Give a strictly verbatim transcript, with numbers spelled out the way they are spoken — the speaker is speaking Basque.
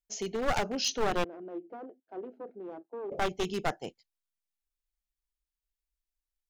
du abuztuaren hamaikan Kaliforniako epaitegi batek.